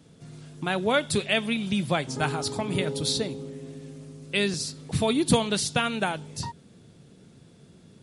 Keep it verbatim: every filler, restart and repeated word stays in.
My word to every Levite that has come here to sing is for you to understand that